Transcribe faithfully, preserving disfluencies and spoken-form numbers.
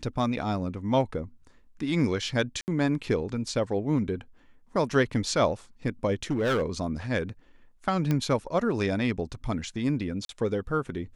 upon the island of Mocha. The English had two men killed and several wounded, while Drake himself, hit by two arrows on the head, found himself utterly unable to punish the Indians for their perfidy.